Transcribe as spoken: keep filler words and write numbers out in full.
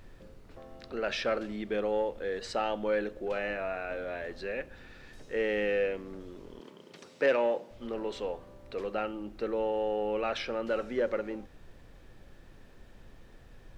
lasciar libero eh, Samuel, Quer, Ege, eh, però non lo so, te lo, dan, te lo lasciano andare via per venti